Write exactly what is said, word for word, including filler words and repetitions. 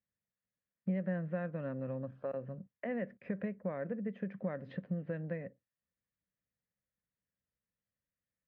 Yine benzer dönemler olması lazım. Evet, köpek vardı, bir de çocuk vardı çatının üzerinde.